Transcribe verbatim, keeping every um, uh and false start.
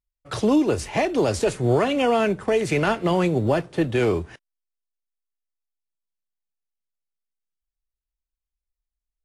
clueless, headless, just running around crazy, not knowing what to do.